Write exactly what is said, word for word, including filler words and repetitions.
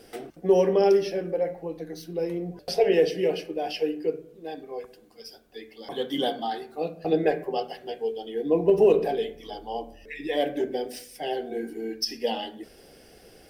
normális emberek voltak a szüleim. A személyes viaskodásaikat nem rajtunk vezették le, vagy a dilemmáikat, hanem megpróbálták megoldani önmagukban. Volt elég dilemma. Egy erdőben felnövő cigány